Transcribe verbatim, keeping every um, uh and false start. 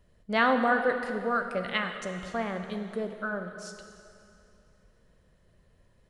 Now Margaret could work and act and plan in good earnest.